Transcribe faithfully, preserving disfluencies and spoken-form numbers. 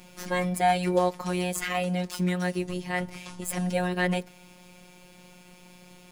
부반자 유워커의 사인을 규명하기 위한 이 삼 개월간의